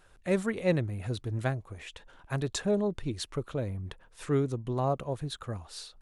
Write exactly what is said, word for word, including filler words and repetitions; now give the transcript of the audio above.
Every enemy has been vanquished, and eternal peace proclaimed through the blood of his cross.